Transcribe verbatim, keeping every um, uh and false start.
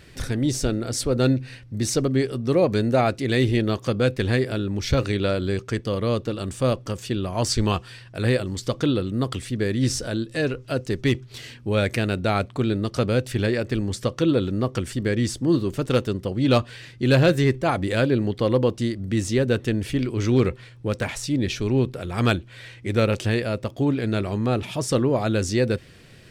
خميسا أسودا بسبب إضراب دعت إليه ناقبات الهيئة المشغلة لقطارات الأنفاق في العاصمة، الهيئة المستقلة للنقل في باريس ال آر إيه تي بي. وكانت دعت كل النقابات في الهيئة المستقلة للنقل في باريس منذ فترة طويلة إلى هذه التعبئة للمطالبة بزيادة في الأجور وتحسين شروط العمل. إدارة الهيئة تقول إن العمال حصلوا على زيادة